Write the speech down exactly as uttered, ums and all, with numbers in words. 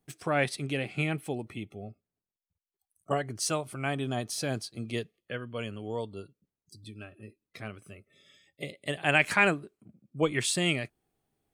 price and get a handful of people, or I could sell it for ninety-nine cents and get everybody in the world to, to do ninety, kind of a thing. And, and, and I kind of, what you're saying, I